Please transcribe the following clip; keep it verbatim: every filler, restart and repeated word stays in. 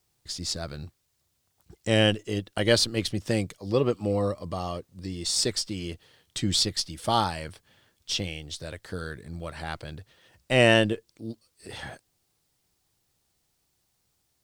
sixty-seven. And it, I guess it makes me think a little bit more about the sixty to sixty-five change that occurred and what happened. And